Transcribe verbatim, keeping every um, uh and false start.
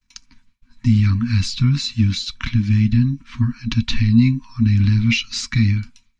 The young Astors used Cliveden for entertaining on a lavish scale.